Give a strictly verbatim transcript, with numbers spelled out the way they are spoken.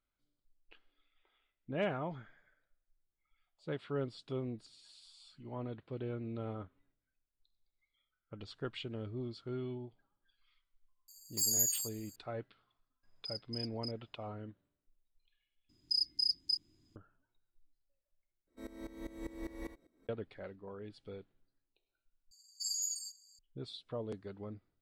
Now, say for instance, you wanted to put in uh, a description of who's who. You can actually type type them in one at a time. Other categories, but this is probably a good one.